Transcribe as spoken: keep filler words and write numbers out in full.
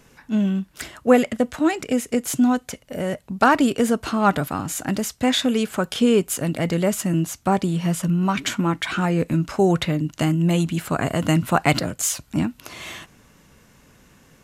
Mm. Well, the point is it's not, uh, body is a part of us, and especially for kids and adolescents, body has a much, much higher importance than maybe for uh, than for adults. Yeah.